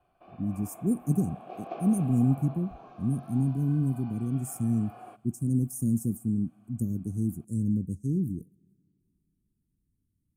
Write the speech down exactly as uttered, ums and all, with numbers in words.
You just again, I'm not blaming people. I'm not. I'm not blaming everybody. I'm just saying we're trying to make sense of human dog behavior, animal behavior.